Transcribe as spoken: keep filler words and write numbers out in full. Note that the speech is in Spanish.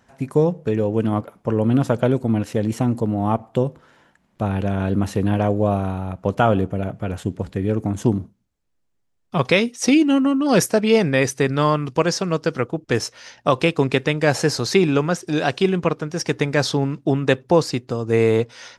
plástico, pero bueno, ac- por lo menos acá lo comercializan como apto para almacenar agua potable para, para su posterior consumo. Ok, sí, no, no, no, está bien, este, no, no, por eso no te preocupes. Ok, con que tengas eso, sí, lo más, aquí lo importante es que tengas un, un depósito de,